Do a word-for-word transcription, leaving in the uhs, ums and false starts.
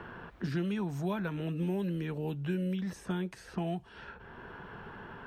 Je mets aux voix l'amendement numéro deux mille cinq cent